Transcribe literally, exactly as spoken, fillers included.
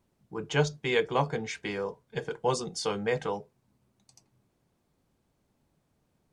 Would just be a glockenspiel if it wasn't so metal.